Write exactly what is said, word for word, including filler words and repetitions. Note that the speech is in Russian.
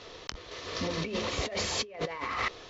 Убить соседа.